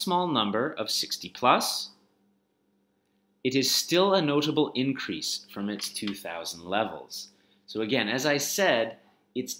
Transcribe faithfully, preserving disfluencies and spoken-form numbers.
small number of sixty plus, it is still a notable increase from its two thousand levels. So again, as I said, it's